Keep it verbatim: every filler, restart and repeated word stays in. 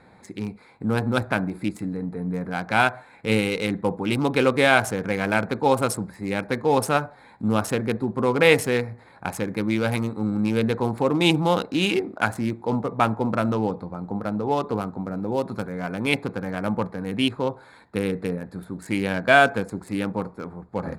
Sí, no es, no es tan difícil de entender. Acá eh, el populismo que lo que hace es regalarte cosas, subsidiarte cosas, no hacer que tú progreses, hacer que vivas en un nivel de conformismo y así comp- van comprando votos, van comprando votos, van comprando votos, te regalan esto, te regalan por tener hijos, te, te, te subsidian acá, te subsidian por, por